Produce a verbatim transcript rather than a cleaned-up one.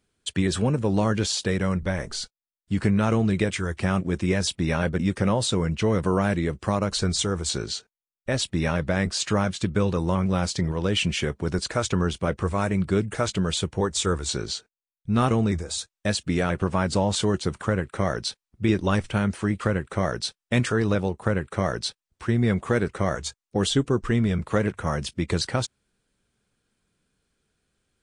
S B I is one of the largest state-owned banks. You can not only get your account with the S B I but you can also enjoy a variety of products and services. S B I Bank strives to build a long-lasting relationship with its customers by providing good customer support services. Not only this, S B I provides all sorts of credit cards, be it lifetime free credit cards, entry-level credit cards, premium credit cards, or super premium credit cards because customers